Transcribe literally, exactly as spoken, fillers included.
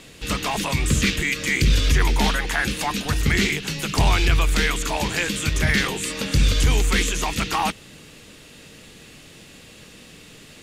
The Gotham C P D, Jim Gordon can't fuck with me. The coin never fails, call heads or tails. Two faces of the god.